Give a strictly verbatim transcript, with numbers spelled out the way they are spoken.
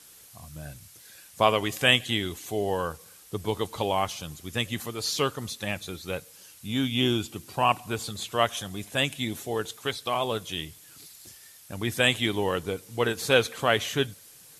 Amen. Father, we thank you for the book of Colossians. We thank you for the circumstances that you used to prompt this instruction. We thank you for its Christology. And we thank you, Lord, that what it says Christ should